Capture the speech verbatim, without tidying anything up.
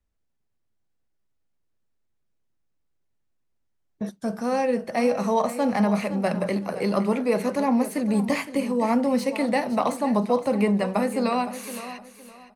افتكرت، ايوه، هو اصلا انا بحب ب- ال- الادوار اللي بيبقى فيها طالع ممثل بيتهته وعنده مشاكل، ده بقى اصلا بتوتر جدا، بحس اللي هو